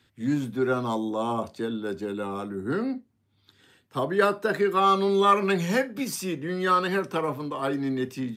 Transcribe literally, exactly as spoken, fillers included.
yüzdüren Allah Celle Celaluhu, tabiattaki kanunlarının hepsi dünyanın her tarafında aynı netice,